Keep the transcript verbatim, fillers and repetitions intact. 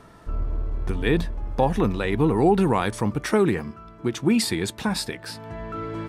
The lid, bottle and label are all derived from petroleum, which we see as plastics.